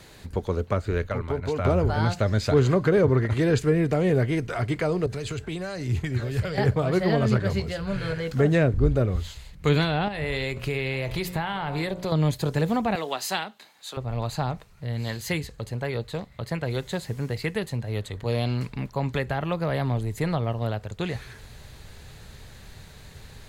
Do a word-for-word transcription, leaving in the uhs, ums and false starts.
un poco de paz y de calma por, por, en, esta, claro, en esta mesa. Pues no creo, porque quieres venir también. Aquí aquí cada uno trae su espina y digo, ya veremos, pues a ver cómo la sacamos. Beñat, cuéntanos. Pues nada, eh, que aquí está abierto nuestro teléfono para el WhatsApp, solo para el WhatsApp, en el seis ochenta y ocho, ochenta y ocho, setenta y siete, ochenta y ocho. Y pueden completar lo que vayamos diciendo a lo largo de la tertulia.